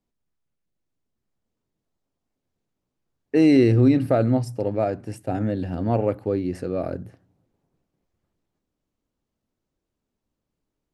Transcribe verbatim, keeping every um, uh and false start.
ايه، هو ينفع المسطرة بعد تستعملها مرة كويسة بعد.